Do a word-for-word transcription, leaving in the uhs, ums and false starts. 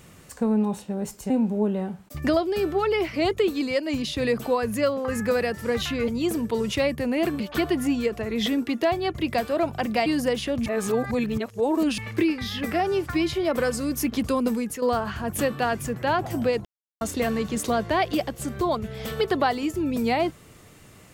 выносливости и боли. Головные боли – это Елена еще легко отделалась, говорят врачи. Организм получает энергию. Кето-диета – режим питания, при котором организм за счет при их сжигании в печень образуются кетоновые тела – ацетоацетат, бета-масляная кислота и ацетон. Метаболизм меняет